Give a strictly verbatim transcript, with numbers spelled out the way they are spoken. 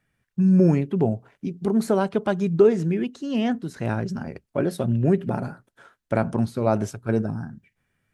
Muito bom. E por um celular que eu paguei dois mil e quinhentos reais na época. Olha só, muito barato para um celular dessa qualidade.